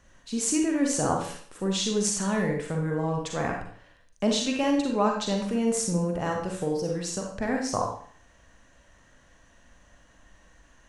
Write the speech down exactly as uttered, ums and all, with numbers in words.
She seated herself, for she was tired from her long tramp, and she began to rock gently and smooth out the folds of her silk parasol.